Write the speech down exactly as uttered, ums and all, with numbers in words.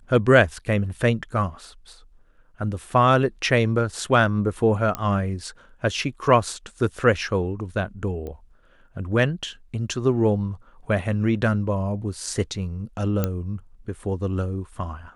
Her breath came in faint gasps, and the firelit chamber swam before her eyes as she crossed the threshold of that door, and went into the room where Henry Dunbar was sitting alone before the low fire.